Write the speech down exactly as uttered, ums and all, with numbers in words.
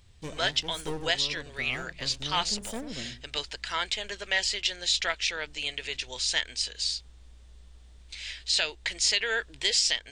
much on the Western reader as possible in both the content of the message and the structure of the individual sentences. So consider this sentence